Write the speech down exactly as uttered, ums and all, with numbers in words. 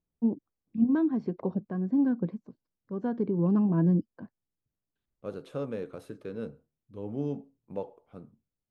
어, 민망하실 것 같다는 생각을 했었어. 여자들이 워낙 많으니까. 맞아. 처음에 갔을 때는 너무 막 한